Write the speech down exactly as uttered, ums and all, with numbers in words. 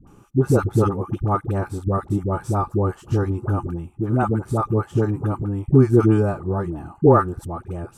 This episode of Wookie Podcast is brought to you by Southwest Trading Company. If you've not been to Southwest Trading Company, please go do that right now. Or on this podcast.